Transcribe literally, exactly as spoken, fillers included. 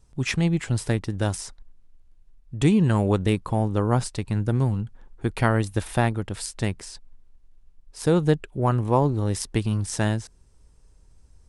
which may be translated thus: Do you know what they call the rustic in the moon, who carries the faggot of sticks? So that one, vulgarly speaking, says,